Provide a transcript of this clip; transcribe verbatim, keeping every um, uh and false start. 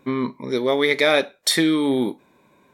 Well, we got two